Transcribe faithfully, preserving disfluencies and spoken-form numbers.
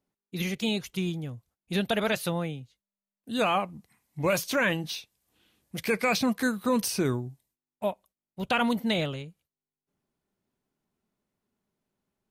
E do Joaquim Agostinho. E do António Barações. Já, yeah, boa strange. Mas o que é que acham que aconteceu? Oh, votaram muito nele.